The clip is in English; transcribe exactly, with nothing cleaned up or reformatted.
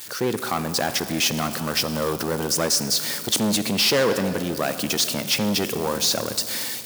Creative Commons Attribution Non-Commercial No Derivatives License, which means you can share with anybody you like, you just can't change it or sell it.